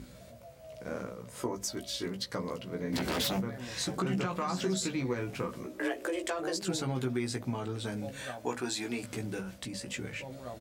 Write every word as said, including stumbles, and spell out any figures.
uh, thoughts which which come out of it in education. But so could you the talk path is pretty well trodden. Right. Could you talk us through some of the basic models and what was unique in the tea situation?